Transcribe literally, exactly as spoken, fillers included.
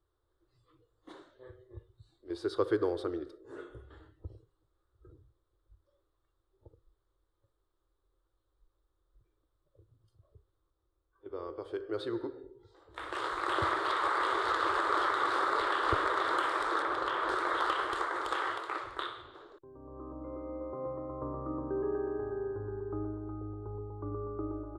Mais ce sera fait dans cinq minutes. Eh bien, parfait. Merci beaucoup.